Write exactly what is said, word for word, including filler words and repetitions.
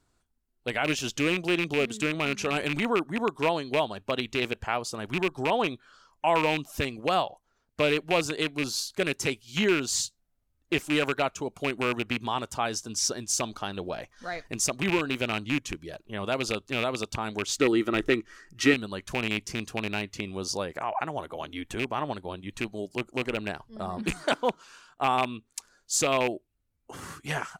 Like, I was just doing Bleeding Blue, I was doing my own show, and we were we were growing well. My buddy David Powis and I, we were growing our own thing well. But it wasn't. It was going to take years if we ever got to a point where it would be monetized in in some kind of way. Right. And some we weren't even on YouTube yet. You know, that was a you know that was a time where still even I think Jim in like twenty eighteen, twenty nineteen was like, oh, I don't want to go on YouTube. I don't want to go on YouTube. Well, look look at him now. Mm-hmm. Um, you know? um, so. Yeah,